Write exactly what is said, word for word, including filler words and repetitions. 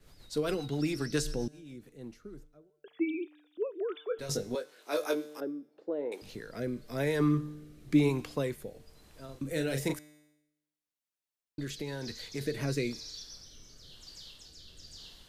So I don't believe or disbelieve in truth. I want to see what works, what doesn't. What I, I'm I'm playing here. I'm I am being playful, um, and I think understand if it has a